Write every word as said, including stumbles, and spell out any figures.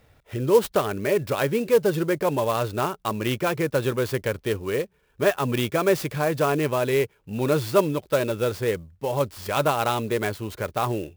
ہندوستان میں ڈرائیونگ کے تجربے کا موازنہ امریکہ کے تجربے سے کرتے ہوئے، میں امریکہ میں سکھائے جانے والے منظم نقطہ نظر سے بہت زیادہ آرام دہ محسوس کرتا ہوں۔